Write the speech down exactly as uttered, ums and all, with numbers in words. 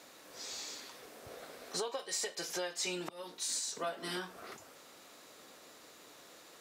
Because I've got this set to thirteen volts right now.